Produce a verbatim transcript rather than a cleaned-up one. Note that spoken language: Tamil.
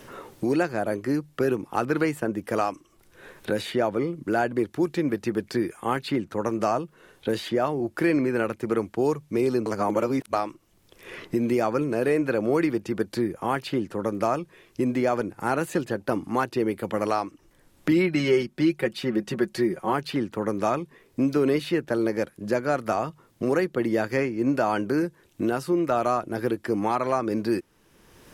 உலக அரங்கு பெரும் அதிர்வை சந்திக்கலாம். ரஷ்யாவில் விளாடிமிர் புட்டின் வெற்றி பெற்று ஆட்சியில் தொடர்ந்தால் ரஷ்யா உக்ரைன் மீது நடத்தி வரும் போர் மேலும் வரலாம். இந்தியாவில் நரேந்திர மோடி வெற்றி பெற்று ஆட்சியில் தொடர்ந்தால் இந்தியாவின் அரசியல் சட்டம் மாற்றியமைக்கப்படலாம். பி டி ஐ பி கட்சி வெற்றி பெற்று ஆட்சியில் தொடர்ந்தால் இந்தோனேஷிய தலைநகர் ஜகார்த்தா முறைப்படியாக இந்த ஆண்டு நசுந்தாரா நகருக்கு மாறலாம் என்று